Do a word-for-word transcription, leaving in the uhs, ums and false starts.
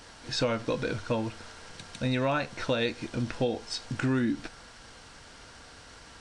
Sorry, I've got a bit of a cold. Then you right click and put group.